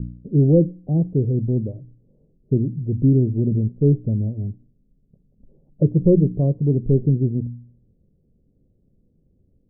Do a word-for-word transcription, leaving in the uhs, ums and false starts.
It was after Hey Bulldog, so the, the Beatles would have been first on that one. I suppose it's possible that Perkins was